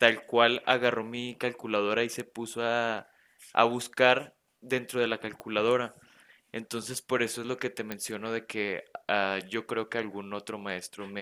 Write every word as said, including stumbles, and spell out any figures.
tal cual agarró mi calculadora y se puso a, a buscar dentro de la calculadora. Entonces por eso es lo que te menciono de que uh, yo creo que algún otro maestro me,